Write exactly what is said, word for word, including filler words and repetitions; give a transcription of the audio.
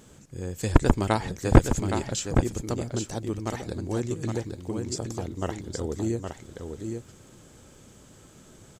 في ثلاث مراحل ثلاث ثمانية أشهر بالطبع من تعدوا المرحلة الموالية إلا من تكون مسابقة على المراحل الأولية